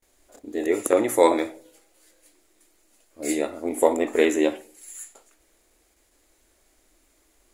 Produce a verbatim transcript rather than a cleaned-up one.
Entendeu? Isso é o uniforme, ó. Aí, ó, o uniforme da empresa aí, ó.